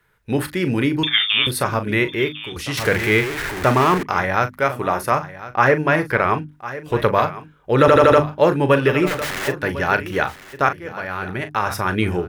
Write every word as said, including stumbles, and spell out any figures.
मुफ्ती मुनीबुल साहब ने एक कोशिश करके तमाम आयात का खुलासा आइम्माए कराम, खुतबा, उलमा और मुबल्लिगीन से तैयार किया ताकि बयान में आसानी हो।